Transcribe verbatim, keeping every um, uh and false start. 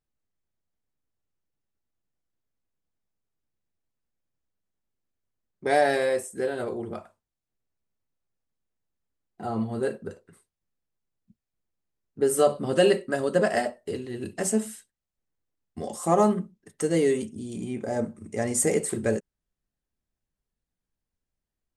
بس ده اللي انا بقوله بقى. اه ما هو ده ب- بالظبط، ما هو ده اللي ما هو ده بقى اللي للاسف مؤخرا ابتدى ي- ي- يبقى يعني سائد في البلد.